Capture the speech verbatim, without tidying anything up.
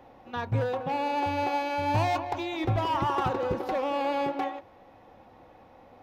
नगमों की बारिशों में